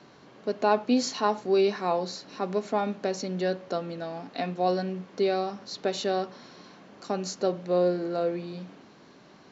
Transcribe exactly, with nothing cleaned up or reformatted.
Pertapis Halfway House HarbourFront Passenger Terminal and Volunteer Special Constabulary